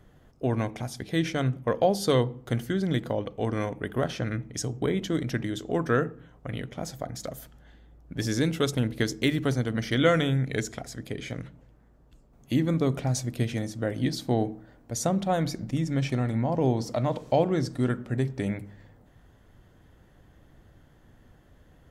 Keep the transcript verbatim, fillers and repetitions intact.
Ordinal classification, or also confusingly called ordinal regression, is a way to introduce order when you're classifying stuff. This is interesting because eighty percent of machine learning is classification. Even though classification is very useful, but sometimes these machine learning models are not always good at predicting